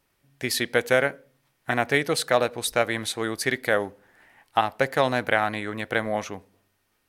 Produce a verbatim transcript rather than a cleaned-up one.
Ty si Peter, a na tejto skale postavím svoju cirkev, a pekelné brány ju nepremôžu.